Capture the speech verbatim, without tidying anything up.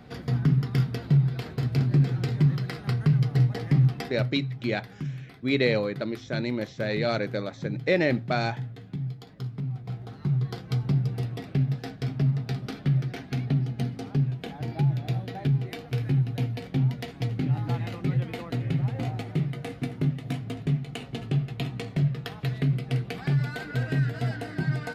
pitkiä videoita, missään nimessä ei jaaritella sen enempää.